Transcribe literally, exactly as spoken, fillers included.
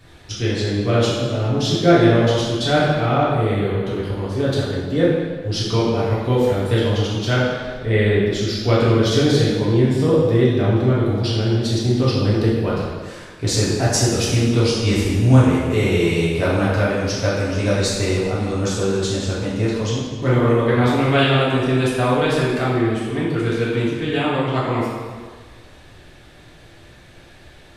que se dedicó a la, a la música, y ahora vamos a escuchar a eh, otro viejo conocido, a Charpentier, músico barroco francés. Vamos a escuchar eh, de sus cuatro versiones el comienzo de la última que compuso en el año mil seiscientos noventa y cuatro. Que es el H doscientos diecinueve, eh, que alguna clave musical que nos diga de este amigo nuestro del señor Charpentier, José. Bueno, pues lo que más nos va a llamar la atención de esta obra es el cambio de instrumentos. Desde el principio ya vamos a conocer